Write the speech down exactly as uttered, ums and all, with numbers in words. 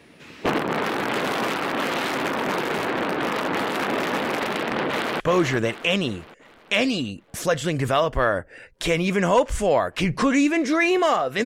Exposure that any any fledgling developer can even hope for, can, could even dream of.